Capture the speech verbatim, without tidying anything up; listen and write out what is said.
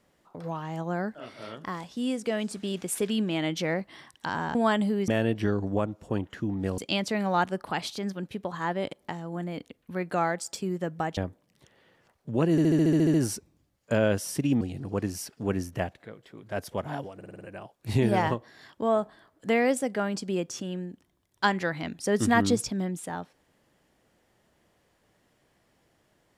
Weiler. Uh-huh. Uh, he is going to be the city manager, uh, one who's manager one point two million, answering a lot of the questions when people have it uh, when it regards to the budget. Yeah. What is a city million? What is what does that go to? That's what I wanted to know. You yeah. know? Well, there is a, going to be a team under him, so it's mm-hmm. not just him himself.